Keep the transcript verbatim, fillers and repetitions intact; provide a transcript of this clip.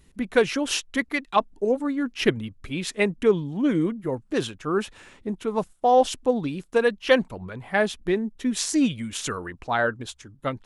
because you'll stick it up over your chimney piece and delude your visitors into the false belief that a gentleman has been to see you, sir," replied Mister Gunt.